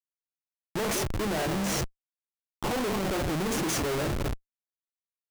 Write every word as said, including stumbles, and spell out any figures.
L'ex-humaniste prend le contact nécessaire